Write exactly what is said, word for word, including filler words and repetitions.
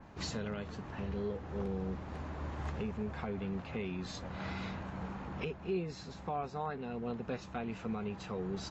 accelerator pedal or even coding keys. It is, as far as I know, one of the best value for money tools.